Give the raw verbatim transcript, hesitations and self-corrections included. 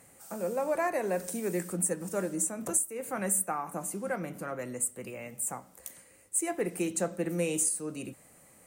Allora, lavorare all'archivio del Conservatorio di Santo Stefano è stata sicuramente una bella esperienza, sia perché ci ha permesso di